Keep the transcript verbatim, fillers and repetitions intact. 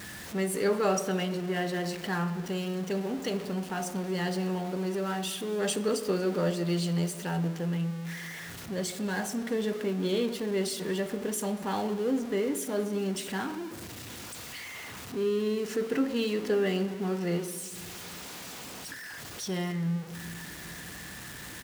Mas eu gosto também de viajar de carro. Tem, tem um bom tempo que eu não faço uma viagem longa, mas eu acho, acho gostoso. Eu gosto de dirigir na estrada também. Eu acho que o máximo que eu já peguei, deixa eu ver, eu já fui para São Paulo duas vezes sozinha de carro. E fui para o Rio também uma vez. Que é...